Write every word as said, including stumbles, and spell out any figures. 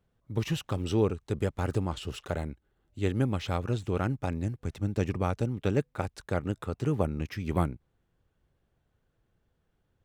بہٕ چھس کمزور تہٕ بے پردٕ محسوس کران ییٚلہ مےٚ مشاورس دوران پننین پٔتمین تجرباتن متعلق کتھ کرنہٕ خٲطرٕ وننہٕ چھ یوان۔